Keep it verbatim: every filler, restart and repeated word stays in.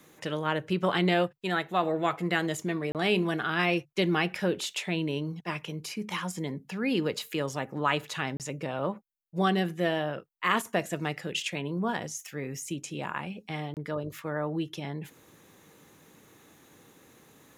A lot of people I know, you know, like while we're walking down this memory lane, when I did my coach training back in two thousand three, which feels like lifetimes ago, one of the aspects of my coach training was through C T I and going for a weekend.